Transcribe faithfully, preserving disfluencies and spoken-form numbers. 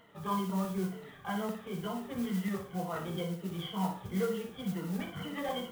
Dans les banlieues, annoncé dans ces mesures pour l'égalité des chances, l'objectif de maîtriser la